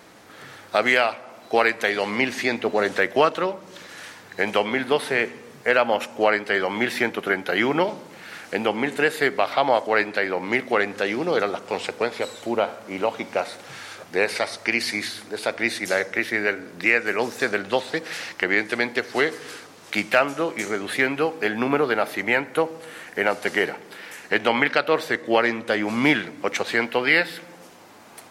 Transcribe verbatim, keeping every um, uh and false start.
había cuarenta y dos mil ciento cuarenta y cuatro, en dos mil doce éramos cuarenta y dos mil ciento treinta y uno, en dos mil trece bajamos a cuarenta y dos mil cuarenta y uno, eran las consecuencias puras y lógicas de esas crisis, de esa crisis, la crisis del diez, del once, del doce, que evidentemente fue quitando y reduciendo el número de nacimientos en Antequera. En dos mil catorce, cuarenta y un mil ochocientos diez,